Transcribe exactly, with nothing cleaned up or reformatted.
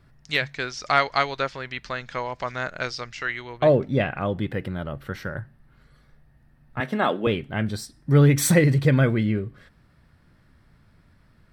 Yeah, because I, I will definitely be playing co-op on that, as I'm sure you will be. Oh, yeah, I'll be picking that up for sure. I cannot wait. I'm just really excited to get my Wii U.